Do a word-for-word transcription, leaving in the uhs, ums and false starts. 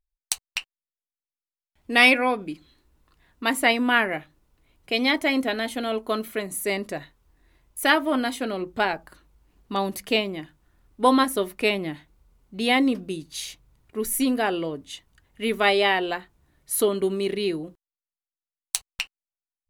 Nairobi, Masai Mara, Kenyatta International Conference Center, Tsavo National Park, Mount Kenya, Bomas of Kenya, Diani Beach, Rusinga Lodge, River Yala, Sondu Miriu.